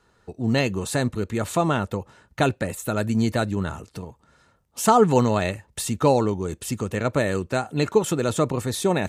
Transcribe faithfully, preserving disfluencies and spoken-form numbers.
Un ego sempre più affamato calpesta la dignità di un altro. Salvo Noè, psicologo e psicoterapeuta, nel corso della sua professione